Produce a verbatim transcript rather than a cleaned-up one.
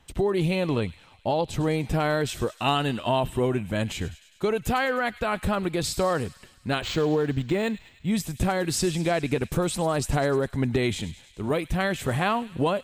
Sporty handling, all-terrain tires for on- and off-road adventure. Go to Tire Rack dot com to get started. Not sure where to begin? Use the Tire Decision Guide to get a personalized tire recommendation. The right tires for how, what,